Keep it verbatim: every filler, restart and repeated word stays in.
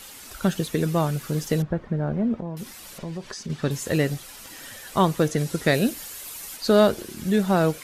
Kanskje du spiller barneforestilling på ettermiddagen og, og voksenforestilling, eller annen forestilling på kvelden. Så du har jo